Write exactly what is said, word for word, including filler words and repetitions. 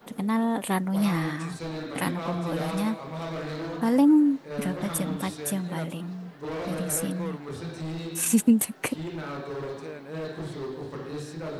Kenal Ranonya, Rano Kombolonya paling berapa jam? Empat jam paling dari sini. Deket.